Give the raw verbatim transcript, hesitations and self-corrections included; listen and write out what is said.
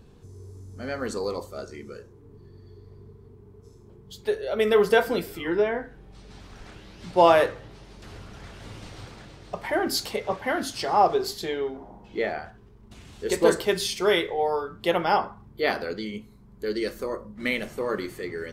My memory's a little fuzzy, but... I mean, there was definitely fear there, but a parent's a parent's job is to yeah they're get their kids straight or get them out. Yeah, they're the they're the author- main authority figure in